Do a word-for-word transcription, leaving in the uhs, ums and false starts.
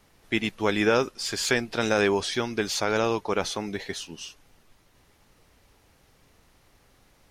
La espiritualidad se centra en la devoción del Sagrado Corazón de Jesús.